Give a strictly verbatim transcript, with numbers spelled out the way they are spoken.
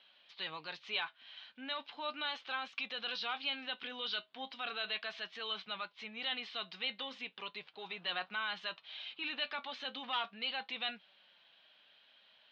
Стои во Грција. Неопходно е странските државјани да приложат потврда дека се целосно вакцинирани со две дози против ковид деветнаесет или дека поседуваат негативен